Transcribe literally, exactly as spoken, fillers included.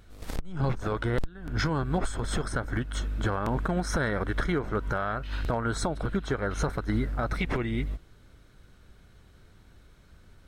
Nihal Vogel joue un morceau sur sa flûte durant un concert du trio flottal dans le centre culturel Safadi à Tripoli.